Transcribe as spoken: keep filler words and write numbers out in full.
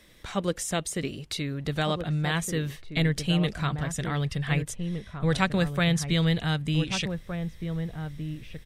public subsidy to develop public a massive entertainment complex in Arlington Heights. And we're talking with Fran Spielman of the Chi-